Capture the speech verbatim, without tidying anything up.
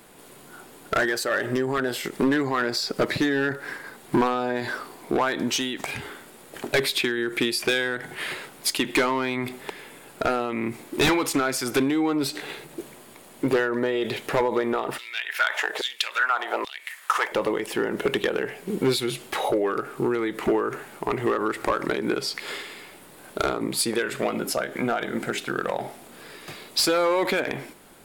I guess sorry, new harness, new harness up here. My white Jeep exterior piece there. Let's keep going. Um, and what's nice is the new ones, they're made probably not from the manufacturer, because you can tell they're not even like clicked all the way through and put together. This was poor, really poor on whoever's part made this. Um, see, there's one that's like not even pushed through at all. So, okay.